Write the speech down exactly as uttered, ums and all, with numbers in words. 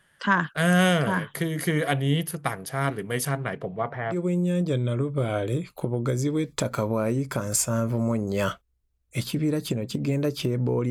ค่ะอ่าค่ะคือคืออันนี้ต่างชาติหรือไม่ชาติไหนผมว่าแพ้Bw'ennyanja Nalubaale ku bugazi bw'ettaka bw'ayika nsanvu mu nnya. Ekibira kino kigenda kyeboolya